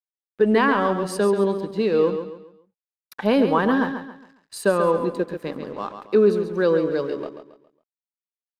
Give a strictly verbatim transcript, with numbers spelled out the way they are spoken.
But now, with so little to do, hey, why not? So we took a family walk. It was really, really lovely.